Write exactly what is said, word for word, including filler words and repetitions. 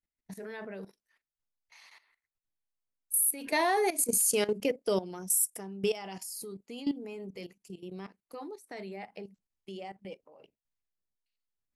hacer una pregunta. Si cada decisión que tomas cambiara sutilmente el clima, ¿cómo estaría el día de hoy?